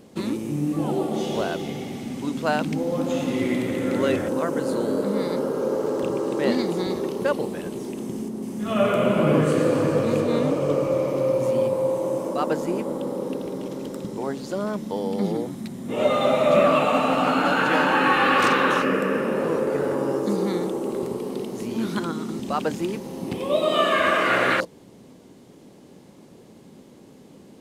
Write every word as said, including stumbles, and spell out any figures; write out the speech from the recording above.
Hmm? Plab. Blue plab. Like Arbazul. Mm-hmm. Mints. Mm-hmm. Double mints. Mm-hmm. Zeeb. Baba Zeeb. For example. Mm-hmm. Gel. Gel. Mm-hmm. Zeeb. Uh-huh. Baba Zeeb.